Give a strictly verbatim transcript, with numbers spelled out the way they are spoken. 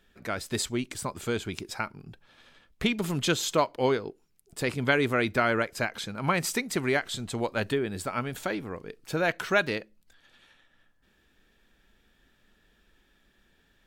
Guys, this week, it's not the first week it's happened. People from Just Stop Oil taking very, very direct action. And my instinctive reaction to what they're doing is that I'm in favour of it. To their credit,